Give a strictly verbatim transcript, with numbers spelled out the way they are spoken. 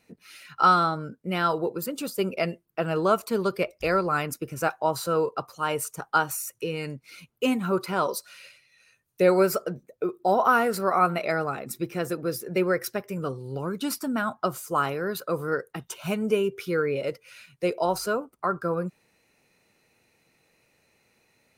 Um, now, what was interesting, and and I love to look at airlines because that also applies to us in in hotels. There was all eyes were on the airlines because it was they were expecting the largest amount of flyers over a ten-day period. They also are going